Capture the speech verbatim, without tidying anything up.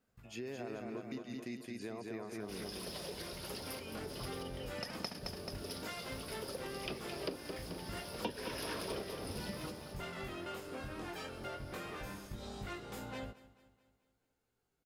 Budget à la mobilité étudiante et enseignante.